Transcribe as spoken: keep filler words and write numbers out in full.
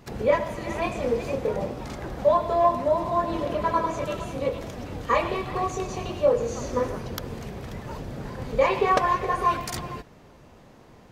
離脱する選手についても後頭後方に向けたまま射撃する背面後進射撃を実施します。左手をご覧ください。